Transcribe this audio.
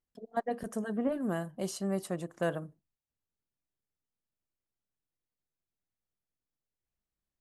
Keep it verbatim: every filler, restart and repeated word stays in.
Bunlar da katılabilir mi? Eşim ve çocuklarım.